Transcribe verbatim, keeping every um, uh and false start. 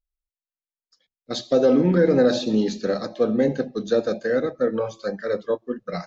La spada lunga era nella sinistra, attualmente appoggiata a terra per non stancare troppo il braccio.